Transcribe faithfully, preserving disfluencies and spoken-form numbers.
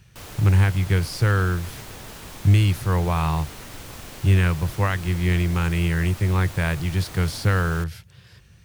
I'm going to have you go serve me for a while, you know, before I give you any money or anything like that. You just go serve.